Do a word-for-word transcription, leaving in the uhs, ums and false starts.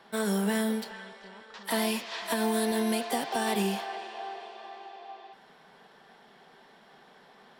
Around, I, I wanna make that body